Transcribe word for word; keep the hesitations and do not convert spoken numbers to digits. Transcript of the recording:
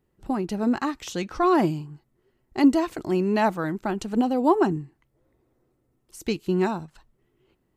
point of him actually crying, and definitely never in front of another woman. Speaking of,